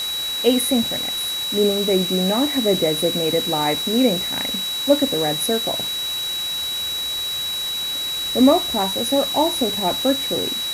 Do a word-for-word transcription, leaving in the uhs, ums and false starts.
Asynchronous, meaning they do not have a designated live meeting time. Look at the red circle. Remote classes are also taught virtually,